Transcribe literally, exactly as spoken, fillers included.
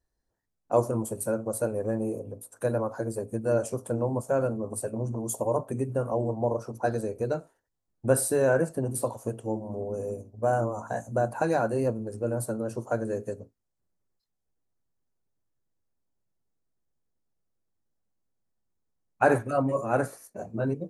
او في المسلسلات مثلا الياباني اللي بتتكلم عن حاجه زي كده، شفت ان هم فعلا ما بيسلموش بيه، واستغربت جدا اول مره اشوف حاجه زي كده. بس عرفت ان دي ثقافتهم، وبقى بقت حاجه عاديه بالنسبه لي مثلا ان انا اشوف حاجه زي كده. عارف بقى، م- عارف المانيا.